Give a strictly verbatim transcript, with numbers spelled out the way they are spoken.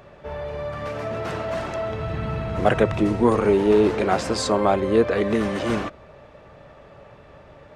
markabkii ugu horeeyay ganacsatada Soomaaliyeed ay leeyihiin